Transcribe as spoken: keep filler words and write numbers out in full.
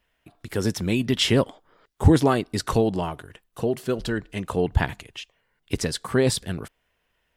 because it's made to chill. Coors Light is cold lagered, cold filtered, and cold packaged. It's as crisp and refreshing